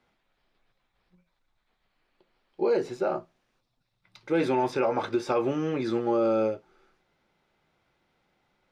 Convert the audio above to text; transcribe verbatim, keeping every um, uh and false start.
Ouais, c'est ça. Tu vois, ils ont lancé leur marque de savon, ils ont. euh,